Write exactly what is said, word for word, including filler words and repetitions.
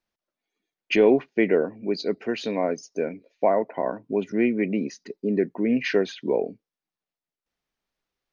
Joe figure with a personalized file tar was re-released in the Green Shirts role.